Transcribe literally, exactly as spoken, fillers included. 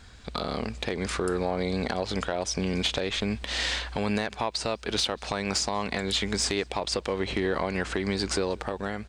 Um, take me for longing, Alison Krauss and Union Station. And when that pops up, it'll start playing the song, and as you can see, it pops up over here on your Free Musiczilla program.